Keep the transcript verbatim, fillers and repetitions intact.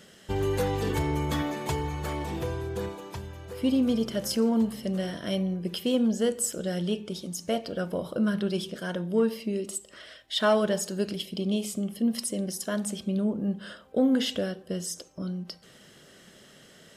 Für die Meditation finde einen bequemen Sitz oder leg dich ins Bett oder wo auch immer du dich gerade wohlfühlst. Schau, dass du wirklich für die nächsten fünfzehn bis zwanzig Minuten ungestört bist und